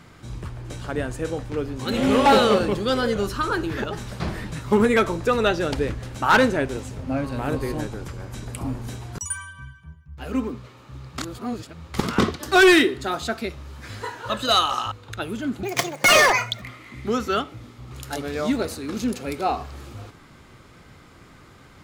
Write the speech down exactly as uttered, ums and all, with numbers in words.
다리 한 세 번 부러진. 아니 그러면 육아 난이도 상 아닌가요? 어머니가 걱정은 하셨는데 말은 잘 들었어요. 말 잘 말은 되게 잘 들었어요. 아, 아 여러분, 어이, 자 시작해. 갑시다. 아 요즘 뭐였어요? 아니 이유가 있어요. 요즘 저희가